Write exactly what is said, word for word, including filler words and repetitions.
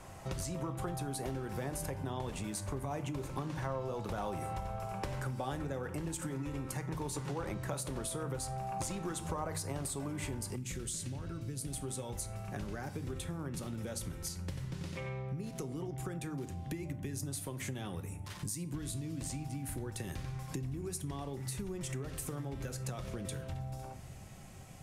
Zebra printers and their advanced technologies provide you with unparalleled value. Combined with our industry-leading technical support and customer service, Zebra's products and solutions ensure smarter business results and rapid returns on investments. Meet the little printer with big business functionality, Zebra's new Z D four ten, the newest model two inch direct thermal desktop printer.